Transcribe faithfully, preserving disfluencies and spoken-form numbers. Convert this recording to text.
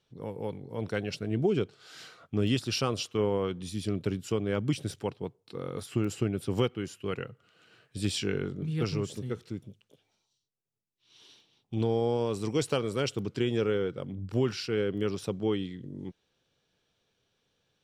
он, он, конечно, не будет. Но есть ли шанс, что действительно традиционный и обычный спорт вот сунется в эту историю? Здесь же тоже вот как-то... Но, с другой стороны, знаешь, чтобы тренеры там, больше между собой